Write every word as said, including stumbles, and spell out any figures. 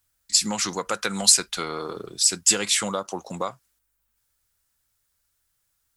effectivement, je ne vois pas tellement cette, euh, cette direction-là pour le combat.